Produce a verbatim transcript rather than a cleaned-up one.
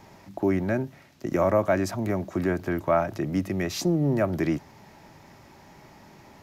갖고 있는 여러 가지 성경 구절들과 이제 믿음의 신념들이